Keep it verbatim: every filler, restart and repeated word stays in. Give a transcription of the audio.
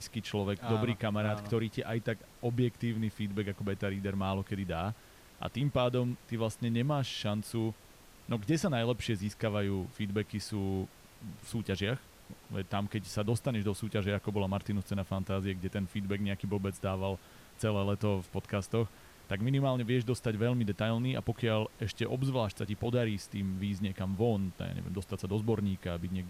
človek, áno, dobrý kamarát, áno. ktorý ti aj tak objektívny feedback ako beta reader málo kedy dá. A tým pádom ty vlastne nemáš šancu, no kde sa najlepšie získavajú feedbacky sú v súťažiach. Tam, keď sa dostaneš do súťaže, ako bola Martinus Cena Fantázie, kde ten feedback nejaký blbec dával celé leto v podcastoch, tak minimálne vieš dostať veľmi detailný a pokiaľ ešte obzvlášť sa ti podarí s tým výjsť niekam von, ja neviem, dostať sa do zborníka, byť niek-